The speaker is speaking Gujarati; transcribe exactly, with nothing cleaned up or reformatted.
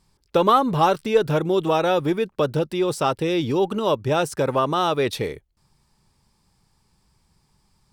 તમામ ભારતીય ધર્મો દ્વારા વિવિધ પદ્ધતિઓ સાથે યોગનો અભ્યાસ કરવામાં આવે છે.